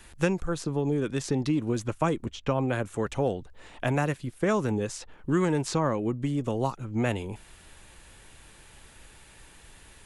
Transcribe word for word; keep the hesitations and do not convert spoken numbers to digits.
Then Percival knew that this indeed was the fight which Domna had foretold, and that if he failed in this, ruin and sorrow would be the lot of many.